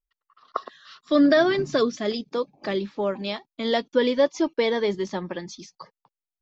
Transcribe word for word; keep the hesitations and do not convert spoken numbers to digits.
Fundado en Sausalito, California, en la actualidad se opera desde San Francisco.